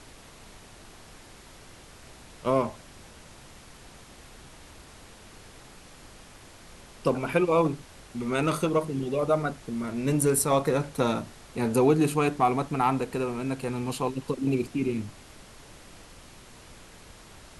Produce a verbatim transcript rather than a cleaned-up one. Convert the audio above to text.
اه. طب ما حلو قوي. بما انك خبرة في الموضوع ده، ما ت- ما ننزل سوا كده، ت- يعني تزود لي شوية معلومات من عندك كده، بما انك يعني ما شاء الله اكتر مني بكتير يعني.